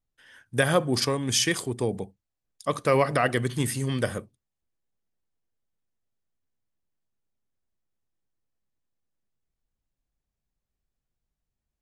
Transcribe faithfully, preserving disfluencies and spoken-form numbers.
دهب وشرم الشيخ وطابة. اكتر واحدة عجبتني فيهم دهب.